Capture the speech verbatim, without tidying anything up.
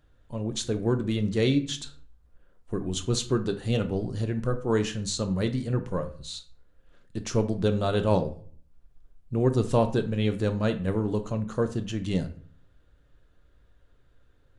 on which they were to be engaged, for it was whispered that Hannibal had in preparation some mighty enterprise. It troubled them not at all, nor the thought that many of them might never look on Carthage again.